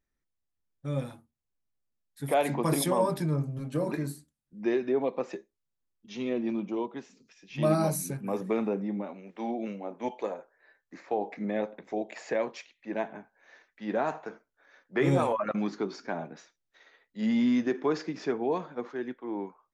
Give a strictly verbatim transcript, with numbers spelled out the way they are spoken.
Ah, você, Cara, você encontrei passeou uma. ontem no, no de- Jokers? de- Dei uma passeadinha ali no Jokers, assisti ali uma- Massa, umas cara. bandas ali, uma, um du- uma dupla de folk, metal, folk Celtic pira- pirata. Bem da Ah, hora a música dos caras. E depois que encerrou, eu fui ali pro